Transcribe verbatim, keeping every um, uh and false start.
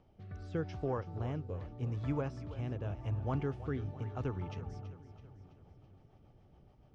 Search for Landbook in the U S, Canada, and Wonder Free in other regions.